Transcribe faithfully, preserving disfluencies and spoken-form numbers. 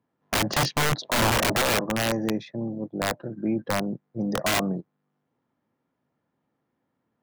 Adjustments or other organization would later be done in the Army.